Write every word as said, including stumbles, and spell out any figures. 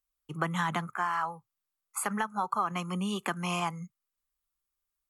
ปัญหาดังกล่าวสำหรับหัวข้อในมื้อนี้ก็แม่น